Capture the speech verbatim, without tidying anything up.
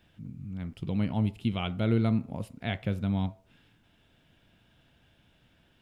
nem tudom, hogy amit kivált belőlem, azt elkezdem a